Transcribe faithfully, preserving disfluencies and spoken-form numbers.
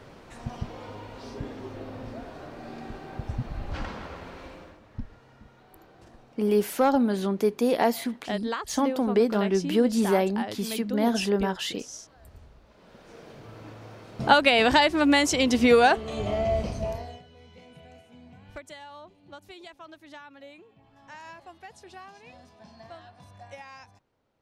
Les formes ont été assouplies sans tomber dans le biodesign qui submerge le marché. Oké, okay, we gaan even wat mensen interviewen. Vertel, wat vind jij van de verzameling? Uh, van Pets verzameling? Van, ja.